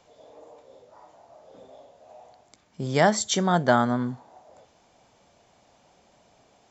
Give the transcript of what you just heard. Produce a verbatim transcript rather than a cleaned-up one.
я с чемоданом